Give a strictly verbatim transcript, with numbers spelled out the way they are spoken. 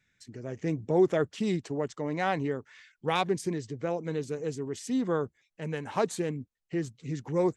because I think both are key to what's going on here. Robinson, his development as a, as a receiver, and then Hudson, his, his growth